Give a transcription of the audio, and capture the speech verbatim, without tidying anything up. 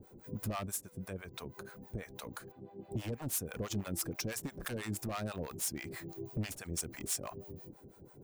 dvadeset devetog petog I jedna se rođendanska čestitka izdvajala od svih. Nisam je zapisao.